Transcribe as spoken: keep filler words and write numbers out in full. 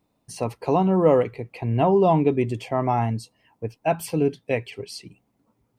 The presence of Colonel Rorick can no longer be determined with absolute accuracy.